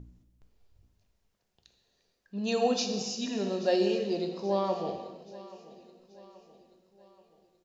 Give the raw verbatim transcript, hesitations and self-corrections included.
Мне очень сильно надоели рекламу.